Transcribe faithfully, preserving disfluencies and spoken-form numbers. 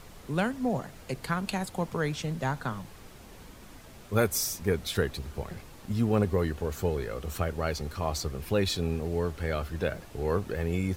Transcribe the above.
Learn more at Comcast Corporation dot com. Let's get straight to the point. You want to grow your portfolio to fight rising costs of inflation or pay off your debt or any